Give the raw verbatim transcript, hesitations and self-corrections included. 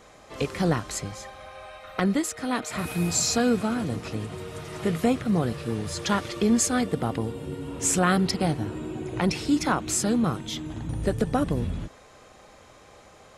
it collapses. And this collapse happens so violently that vapor molecules trapped inside the bubble slam together and heat up so much that the bubble